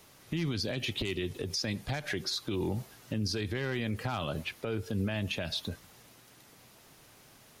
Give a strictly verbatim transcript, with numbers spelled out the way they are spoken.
He was educated at Saint Patrick's School and Xaverian College, both in Manchester.